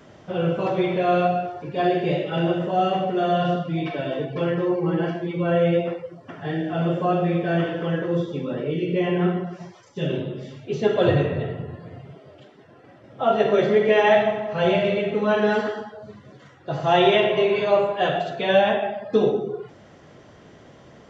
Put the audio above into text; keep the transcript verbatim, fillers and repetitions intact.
Alpha beta क्या लिखे alpha plus beta equal to minus P bye and alpha beta equal to C bye, ये लिखे हैं ना। चलो इसमें पहले देखते हैं। अब देखो इसमें क्या है, हायर डिग्री टू है ना, तो हायर डिग्री ऑफ एक्स क्या है टू,